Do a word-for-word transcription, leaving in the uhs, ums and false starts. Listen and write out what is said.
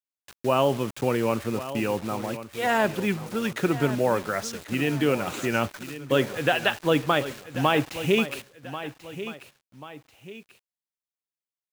twelve of twenty-one from the field, and I'm like, yeah, but he really could have been more aggressive. He didn't do enough, you know. Like that. that like my my take. My take. My take.